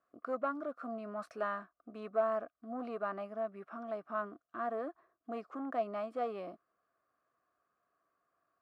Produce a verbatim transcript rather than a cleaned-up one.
गोबां रोखोमनि मस्ला, बिबार, मुलि बानायग्रा बिफां-लाइफां आरो मैखुन गायनाय जायो।